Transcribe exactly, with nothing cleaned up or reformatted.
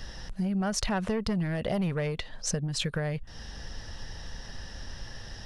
"They must have their dinner at any rate," said Mister Grey.